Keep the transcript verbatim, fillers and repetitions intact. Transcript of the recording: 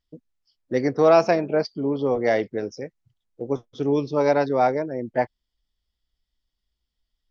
लेकिन थोड़ा सा इंटरेस्ट लूज हो गया आईपीएल से, तो कुछ रूल्स वगैरह जो आ गए ना, इम्पैक्ट